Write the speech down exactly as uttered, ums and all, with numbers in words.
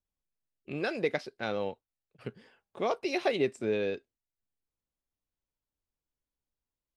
なんでかし、あの、クワティ配列、